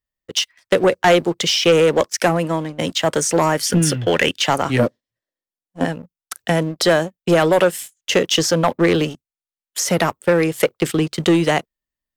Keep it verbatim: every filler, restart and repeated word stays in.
that we're able to share what's going on in each other's lives and mm. support each other. Yep. Um, and, uh, yeah, a lot of churches are not really set up very effectively to do that.